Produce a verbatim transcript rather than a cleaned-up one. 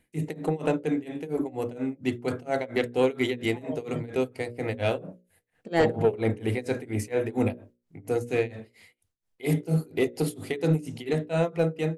Y estén como tan pendientes o como tan dispuestos a cambiar todo lo que ya tienen, todos los métodos que han generado, como Claro. por la inteligencia artificial de una. Entonces, estos, estos sujetos ni siquiera estaban planteando